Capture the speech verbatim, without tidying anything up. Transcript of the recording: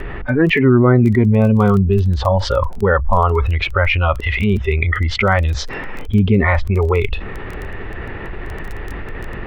I venture to remind the good man of my own business also, whereupon, with an expression of, if anything, increased dryness, he again asked me to wait.